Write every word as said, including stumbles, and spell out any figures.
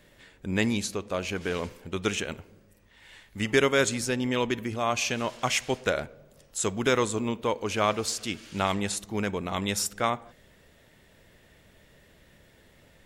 není jistota, že byl dodržen. Výběrové řízení mělo být vyhlášeno až poté, co bude rozhodnuto o žádosti náměstků nebo náměstka